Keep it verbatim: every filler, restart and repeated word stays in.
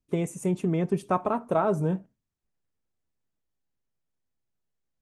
tem esse sentimento de estar para trás, né?